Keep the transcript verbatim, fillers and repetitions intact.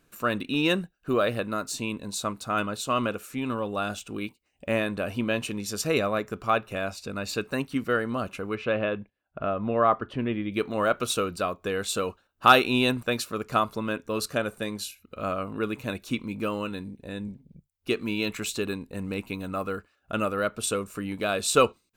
friend Ian, who I had not seen in some time. I saw him at a funeral last week, and uh, he mentioned, he says, hey, I like the podcast. And I said, thank you very much. I wish I had uh, more opportunity to get more episodes out there. So hi, Ian. Thanks for the compliment. Those kind of things uh, really kind of keep me going and, and get me interested in, in making another another episode for you guys. So